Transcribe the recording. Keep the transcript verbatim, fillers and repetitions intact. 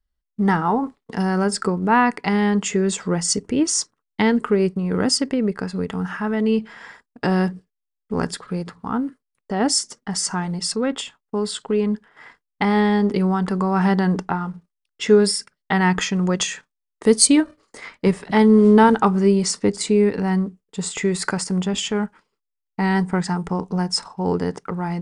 Now uh, let's go back and choose recipes and create new recipe because we don't have any. Uh, let's create one. Test, assign a switch, full screen, and you want to go ahead and um, choose an action which fits you. If and none of these fits you, then just choose custom gesture. And for example, let's hold it right